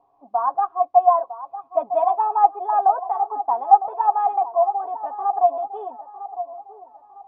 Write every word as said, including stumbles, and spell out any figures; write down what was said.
బాగా హట్ అయ్యారు. జనగామ జిల్లాలో తనకు తలనొప్పిగా మారిన కొమ్మూరి ప్రతాప్ రెడ్డికి